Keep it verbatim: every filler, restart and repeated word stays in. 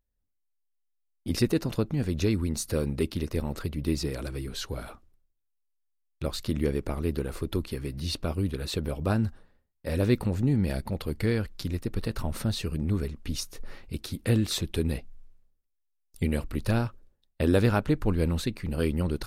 Il s'était entretenu avec Jay Winston dès qu'il était rentré du désert la veille au soir. Lorsqu'il lui avait parlé de la photo qui avait disparu de la Suburban, elle avait convenu, mais à contre-cœur, qu'il était peut-être enfin sur une nouvelle piste, et qui, elle, se tenait. Une heure plus tard, elle l'avait rappelé pour lui annoncer qu'une réunion de